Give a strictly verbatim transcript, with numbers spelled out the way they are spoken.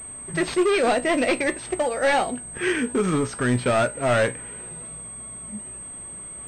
to see you. I didn't know you were still around. This is a screenshot. Alright.